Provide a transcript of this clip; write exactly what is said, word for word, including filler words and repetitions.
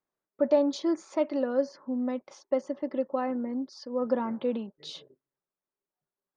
Potential settlers who met specific requirements were granted each.